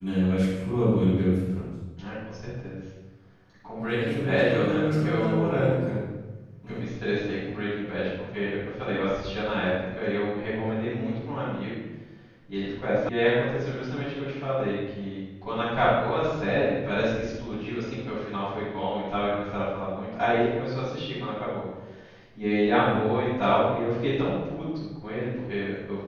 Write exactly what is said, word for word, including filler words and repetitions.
É, eu acho que foi o bagulho, Game of Thrones. É, com certeza. Com É, Breaking foi Bad, eu lembro justamente que com a minha namorada, eu, cara. que eu me Hum. estressei com Breaking Bad, porque eu falei, eu assistia na época e eu recomendei muito pra um amigo, e ele ficou essa. E aí aconteceu justamente o que eu te falei, que quando acabou a série, parece que explodiu assim, porque o final foi bom e tal, e começaram a falar muito. Aí ele começou a assistir quando acabou. E aí ele Aham. amou e tal, e eu fiquei tão puto com ele, porque eu